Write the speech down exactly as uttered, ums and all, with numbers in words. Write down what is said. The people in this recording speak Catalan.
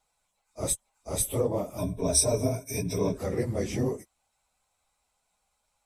Es, es troba emplaçada entre el carrer Major